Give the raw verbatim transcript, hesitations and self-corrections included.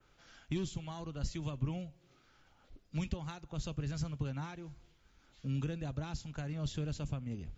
Wilson Mauro da Silva Brum, muito honrado com a sua presença no plenário. Um grande abraço, um carinho ao senhor e à sua família.